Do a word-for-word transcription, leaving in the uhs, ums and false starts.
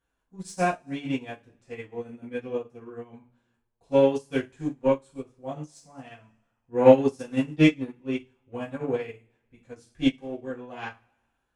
who sat reading at the table in the middle of the room, closed their two books with one slam, rose and indignantly went away because people were la-